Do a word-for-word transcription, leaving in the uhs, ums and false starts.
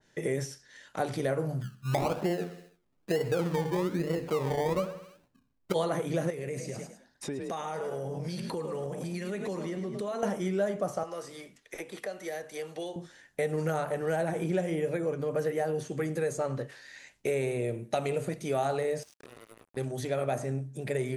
Es alquilar un barco por y recorrer todas las islas de Grecia. Sí. Paro, Mícono, ir recorriendo todas las islas y pasando así X cantidad de tiempo en una, en una de las islas y ir recorriendo me parecería algo súper interesante. Eh, también los festivales de música me parecen increíbles.